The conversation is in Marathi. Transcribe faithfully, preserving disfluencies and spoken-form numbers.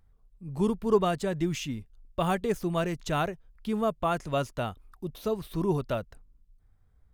गुरुपूरबाच्या दिवशी पहाटे सुमारे चार किंवा पाच वाजता उत्सव सुरू होतात.